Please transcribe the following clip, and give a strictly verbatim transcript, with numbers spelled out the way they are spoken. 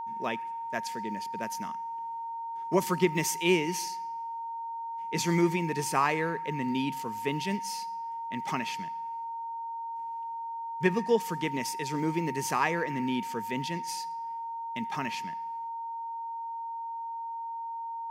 like that's forgiveness, but that's not. What forgiveness is, is removing the desire and the need for vengeance and punishment. Biblical forgiveness is removing the desire and the need for vengeance and punishment.